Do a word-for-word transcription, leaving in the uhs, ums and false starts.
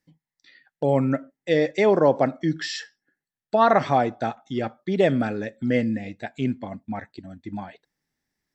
on Euroopan yksi parhaita ja pidemmälle menneitä inbound-markkinointimaita.